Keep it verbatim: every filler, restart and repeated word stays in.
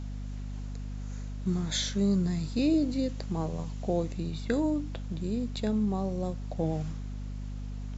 машина едет молоко везет детям молоко